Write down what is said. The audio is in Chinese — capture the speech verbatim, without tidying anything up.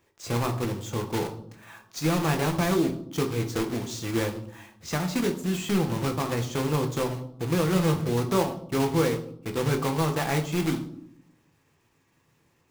千万不能错过，只要买两百五就可以折五十元。详细的资讯我们会放在 show note 中，我们有任何活动优惠也都会公告在 I G 里。